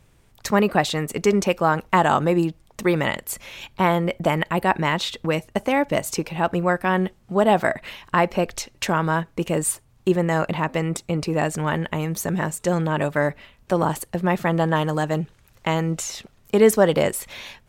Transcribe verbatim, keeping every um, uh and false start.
twenty questions. It didn't take long at all, maybe three minutes. And then I got matched with a therapist who could help me work on whatever. I picked trauma because even though it happened in two thousand one, I am somehow still not over the loss of my friend on nine eleven. And it is what it is.